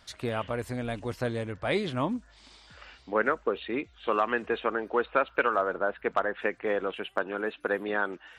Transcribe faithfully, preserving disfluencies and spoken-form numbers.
que aparecen en la encuesta del diario El País, ¿no? Bueno, pues sí, solamente son encuestas, pero la verdad es que parece que los españoles premian